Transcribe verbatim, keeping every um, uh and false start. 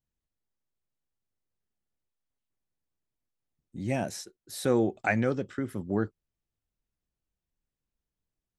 Yes. So I know that proof of work